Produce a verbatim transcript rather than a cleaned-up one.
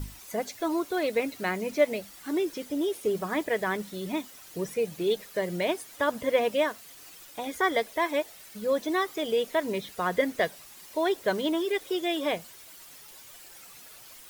सच कहूँ तो event manager ने हमें जितनी सेवाएं प्रदान की हैं, उसे देखकर मैं स्तब्ध रह गया। ऐसा लगता है योजना से लेकर निष्पादन तक कोई कमी नहीं रखी गई है।